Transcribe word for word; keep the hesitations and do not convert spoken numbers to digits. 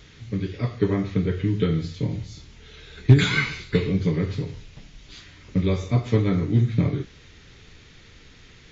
und dich abgewandt von der Glut deines Zorns. Hilf uns, Gott unser Retter, und lass ab von deiner Ungnade.